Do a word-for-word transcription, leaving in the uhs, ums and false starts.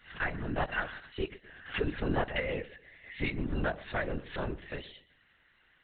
einhundertachtzig, fünfhundertelf, siebenhundertzweiundzwanzig.